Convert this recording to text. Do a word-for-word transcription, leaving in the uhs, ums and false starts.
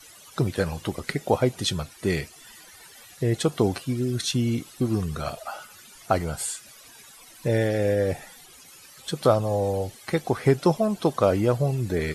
みたいな音が結構入ってしまって、えー、ちょっとお聞き苦しい部分があります。えー、ちょっとあの、結構ヘッドホンとかイヤホンで